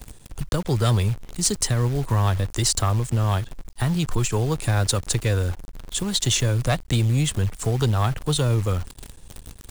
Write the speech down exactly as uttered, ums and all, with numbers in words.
But Double Dummy is a terrible grind at this time of night, and he pushed all the cards up together, so as to show that the amusement for the night was over.